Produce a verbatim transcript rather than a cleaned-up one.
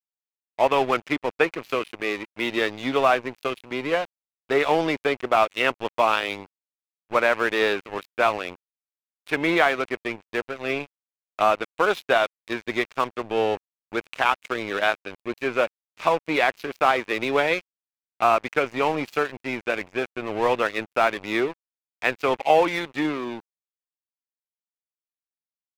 Although when people think of social media and utilizing social media, they only think about amplifying whatever it is or selling. To me, I look at things differently. Uh, the first step is to get comfortable with capturing your essence, which is a healthy exercise anyway, uh, because the only certainties that exist in the world are inside of you. And so if all you do